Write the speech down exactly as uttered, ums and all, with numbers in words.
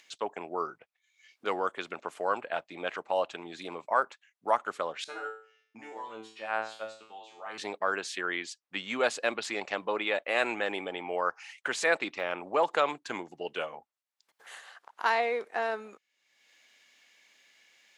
spoken word. The work has been performed at the Metropolitan Museum of Art, Rockefeller Center, New Orleans Jazz Festival's Rising Artist Series, the U S Embassy in Cambodia, and many, many more. Chrysanthi Tan, welcome to Movable Dough. I um